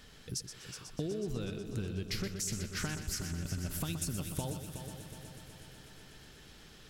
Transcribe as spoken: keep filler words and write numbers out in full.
All the, the, the tricks and the traps and the, and the feints and the fault